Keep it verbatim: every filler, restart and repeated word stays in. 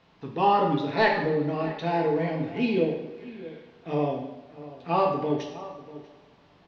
the bottom is a hackamore knot tied around the heel uh, of the bolster.